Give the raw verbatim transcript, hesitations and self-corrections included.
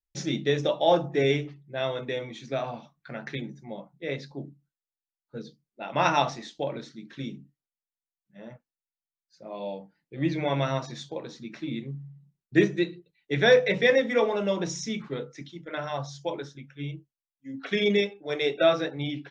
Obviously, there's the odd day now and then which is like, oh, can I clean it tomorrow? Yeah, it's cool. Because like my house is spotlessly clean. Yeah. So the reason why my house is spotlessly clean, this, this if if any of you don't want to know the secret to keeping a house spotlessly clean, you clean it when it doesn't need